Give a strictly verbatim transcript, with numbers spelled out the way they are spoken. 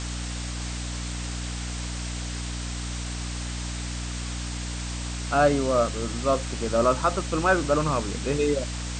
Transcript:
ايوه بالظبط كده، لو اتحطت في الميه بيبقى لونها ابيض. ايه هي؟